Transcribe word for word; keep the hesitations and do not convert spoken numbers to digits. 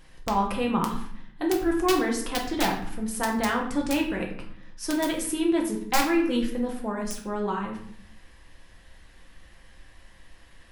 Ball came off, and the performers kept it up from sundown till daybreak, so that it seemed as if every leaf in the forest were alive.